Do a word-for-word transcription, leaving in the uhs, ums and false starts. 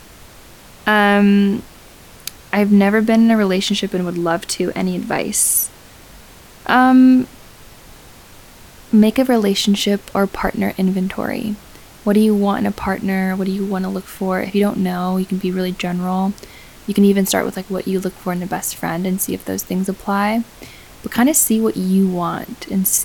Um, I've never been in a relationship and would love to. Any advice? Um, make a relationship or partner inventory. What do you want in a partner? What do you want to look for? If you don't know, you can be really general. You can even start with like what you look for in a best friend and see if those things apply. But kind of see what you want and